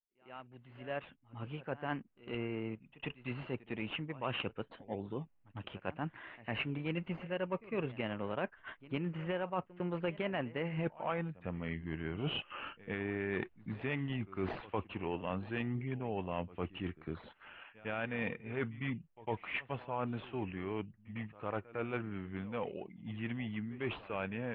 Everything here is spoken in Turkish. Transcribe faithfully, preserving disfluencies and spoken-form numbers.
Ya bu diziler hakikaten e, Türk dizi sektörü için bir başyapıt oldu hakikaten. Ya şimdi yeni dizilere bakıyoruz genel olarak. Yeni dizilere baktığımızda genelde hep aynı temayı görüyoruz. Ee, zengin kız fakir olan, zengin olan fakir kız. Yani hep bir bakışma sahnesi oluyor. Bir karakterler birbirine o yirmi yirmi beş saniye